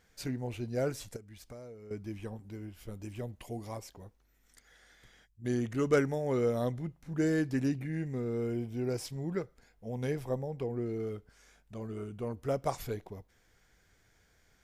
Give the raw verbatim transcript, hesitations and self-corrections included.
absolument génial si t'abuses pas euh, des viandes, de- enfin, des viandes trop grasses, quoi. Mais globalement, euh, un bout de poulet, des légumes, euh, de la semoule, on est vraiment dans le, dans le, dans le plat parfait, quoi.